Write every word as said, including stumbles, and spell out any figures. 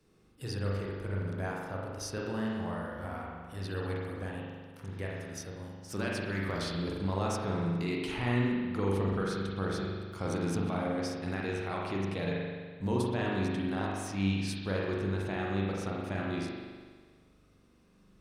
Is it okay to put him in the bathtub with the sibling, or uh, is there a way to prevent it from getting to the sibling? So that's a great question. With molluscum, it can go from person to person because it is a virus, and that is how kids get it. Most families do not see spread within the family, but some families